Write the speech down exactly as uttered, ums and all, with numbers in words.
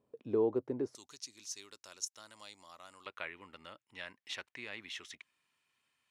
ലോകത്തിൻ്റെ സുഖചികിത്സയുടെ തലസ്ഥാനമായി മാറാനുള്ള കഴിവുണ്ടെന്ന് ഞാൻ ശക്തിയായി വിശ്വസിക്കുന്നു.